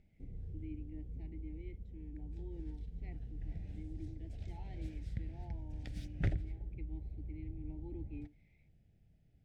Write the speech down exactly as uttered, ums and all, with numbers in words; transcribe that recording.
devi ringraziare di avercelo il lavoro, certo cioè, devo ringraziare, però neanche posso tenermi un lavoro che